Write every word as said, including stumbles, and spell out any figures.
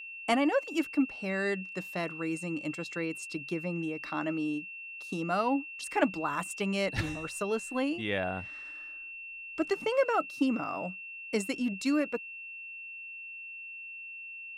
And I know that you've compared the Fed raising interest rates to giving the economy chemo, just kind of blasting it mercilessly. Yeah. But the thing about chemo is that you do it because